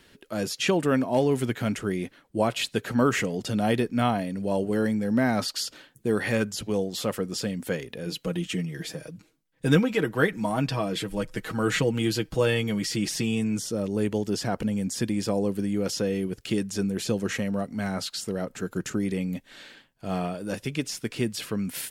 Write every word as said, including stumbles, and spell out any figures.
as children all over the country watch the commercial tonight at nine while wearing their masks, their heads will suffer the same fate as Buddy Junior's head. And then we get a great montage of like the commercial music playing, and we see scenes uh, labeled as happening in cities all over the U S A with kids in their silver shamrock masks. They're out trick-or-treating. Uh, I think it's the kids from